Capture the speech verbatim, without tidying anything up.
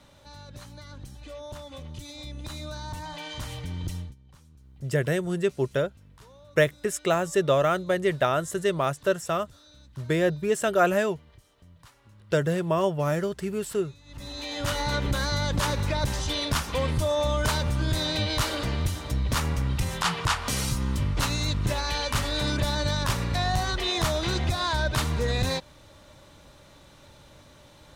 जॾहिं मुंहिंजे put practice class जे दौरान पंहिंजे डांस जे मास्तर सां बेअदबीअ सां ॻाल्हायो, तॾहिं मां वाइड़ो थी वियुसि।